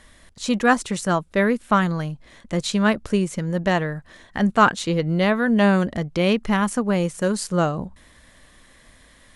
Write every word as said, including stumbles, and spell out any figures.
She dressed herself very finely, that she might please him the better, and thought she had never known a day pass away so slow.